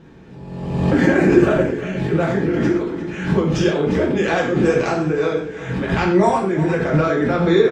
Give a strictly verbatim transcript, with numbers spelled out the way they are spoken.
Một triệu cái này ai có thể ăn được, mẹ ăn ngon thì bây giờ cả đời người ta bế.